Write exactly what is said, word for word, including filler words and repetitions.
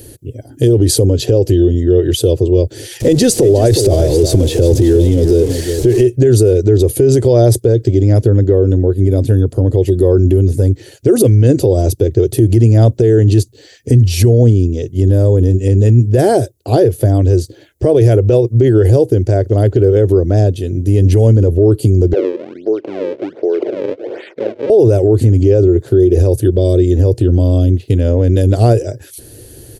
Yeah, it'll be so much healthier when you grow it yourself as well, and just the, and lifestyle, just the lifestyle is so much healthier. You know, the there, it, there's a there's a physical aspect to getting out there in the garden and working, getting out there in your permaculture garden, doing the thing. There's a mental aspect of it too, getting out there and just enjoying it. You know, and and and, and that I have found has probably had a be- bigger health impact than I could have ever imagined. The enjoyment of working the working all of that working together to create a healthier body and healthier mind. You know, and and I.